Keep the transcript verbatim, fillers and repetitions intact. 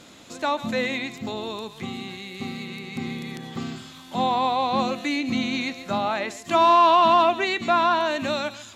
Thou faithful be, all beneath thy starry banner